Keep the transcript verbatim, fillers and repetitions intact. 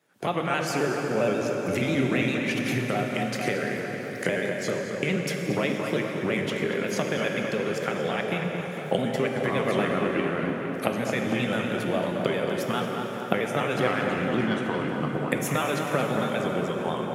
Puppet Master was the ranged uh, int carry. Okay, so int right-click range carry. That's something I think Dota is kind of lacking. Only two I can think of are like, I was going to say Lina as well, but yeah, there's not, like, it's not as, yeah, Lina's probably number one. It's not as prevalent as it was in LoL.